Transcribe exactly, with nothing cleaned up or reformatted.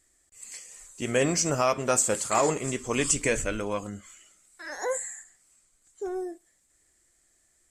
Die Menschen haben das Vertrauen in die Politiker verloren.